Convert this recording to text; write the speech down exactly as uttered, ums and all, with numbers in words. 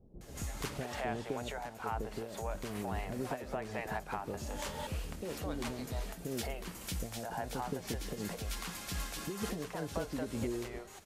Potassium, what's your hypothesis? What flame? I just like saying hypothesis. Pink. The hypothesis is pink. These are kind of fun stuff you get to do.